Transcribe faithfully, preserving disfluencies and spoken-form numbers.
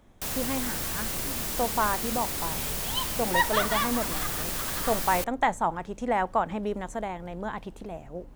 ที่ให้หาโซฟาที่บอกไปส่งเรฟเฟอเรนซ์ไปให้หมดแล้วส่งไปตั้งแต่สองอาทิตย์ที่แล้วก่อนให้บรีฟนักแสดงในเมื่ออาทิตย์ที่แล้ว